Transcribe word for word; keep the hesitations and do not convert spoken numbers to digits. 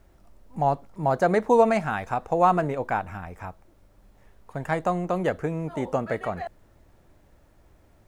หมอหมอจะไม่พูดว่าไม่หายครับเพราะว่ามันมีโอกาสหายครับคนไข้ต้องต้องอย่าเพิ่งตีตนไปก่อน